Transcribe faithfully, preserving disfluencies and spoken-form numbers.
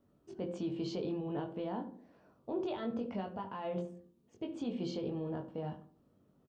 spezifische Immunabwehr und die Antikörper als spezifische Immunabwehr.